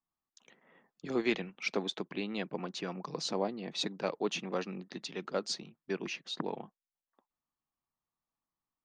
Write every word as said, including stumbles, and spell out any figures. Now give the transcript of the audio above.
Я уверен, что выступления по мотивам голосования всегда очень важны для делегаций, берущих слово.